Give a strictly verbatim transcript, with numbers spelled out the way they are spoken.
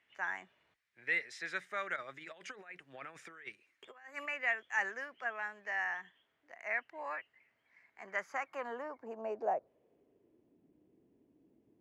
sign. This is a photo of the Ultralight one oh three. Well, he made a, a loop around the, the airport, and the second loop he made like